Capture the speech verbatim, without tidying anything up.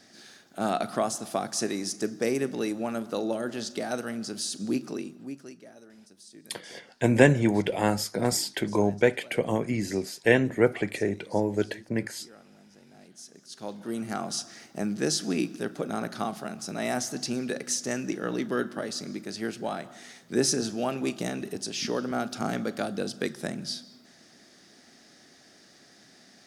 uh, across the Fox cities, debatably one of the largest gatherings of weekly, weekly gatherings of students. And then he would ask us to go back to our easels and replicate all the techniques. It's called Greenhouse, and this week they're putting on a conference, and I asked the team to extend the early bird pricing because here's why. This is one weekend, it's a short amount of time, but God does big things.